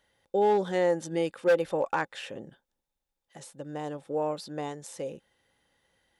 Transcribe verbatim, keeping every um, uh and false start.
All hands make ready for action, as the men of war's men say.